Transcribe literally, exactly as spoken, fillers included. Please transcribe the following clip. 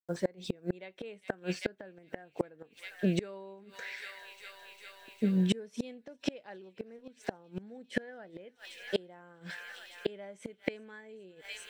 No, Sergio, mira que estamos totalmente de acuerdo. Yo, yo siento que algo que me gustaba mucho de ballet era, era ese tema de